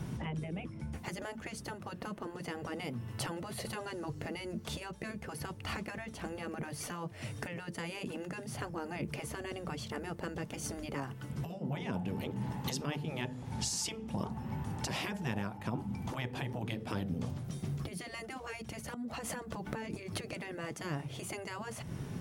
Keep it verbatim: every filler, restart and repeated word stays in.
하지만 크리스천 포터 법무장관은 정부 수정안 목표는 기업별 교섭 타결을 장려함으로써 근로자의 임금 상황을 개선하는 것이라며 반박했습니다. All we are doing is making it simpler to have that outcome where people get paid more. 뉴질랜드 화이트섬 화산 폭발 일 주기를 맞아 희생자와